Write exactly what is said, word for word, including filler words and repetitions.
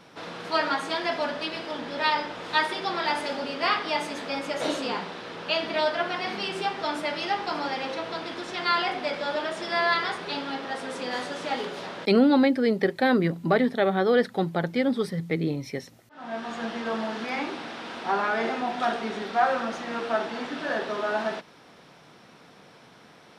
formación deportiva y cultural, así como la seguridad y asistencia social, entre otros beneficios concebidos como derechos constitucionales de todos los ciudadanos en nuestra sociedad socialista. En un momento de intercambio, varios trabajadores compartieron sus experiencias. Nos hemos sentido muy bien, a la vez hemos participado, hemos sido partícipes de todas las actividades.